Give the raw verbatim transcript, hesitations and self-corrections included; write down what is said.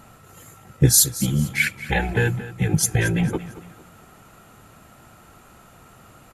His speech ended in standing ovation.